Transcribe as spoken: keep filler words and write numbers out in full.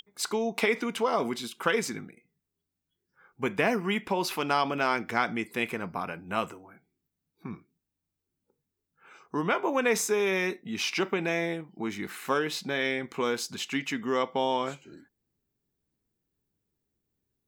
school K through twelve, which is crazy to me. But that repost phenomenon got me thinking about another one. Hmm. Remember when they said your stripper name was your first name plus the street you grew up on? Street.